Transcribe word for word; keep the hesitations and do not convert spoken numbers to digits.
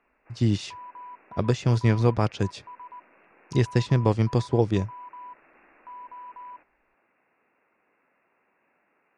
dziś, aby się z nią zobaczyć. Jesteśmy bowiem posłowie.